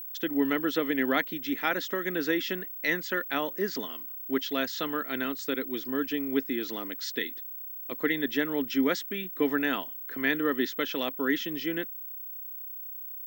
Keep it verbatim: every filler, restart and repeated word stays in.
were members of an Iraqi jihadist organization, Ansar al-Islam, which last summer announced that it was merging with the Islamic State. According to General Giuseppe Governale, commander of a special operations unit,